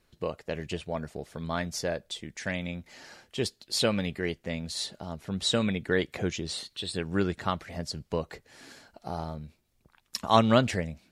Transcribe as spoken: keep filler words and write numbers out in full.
book that are just wonderful, from mindset to training, just so many great things um, from so many great coaches, just a really comprehensive book um, on run training.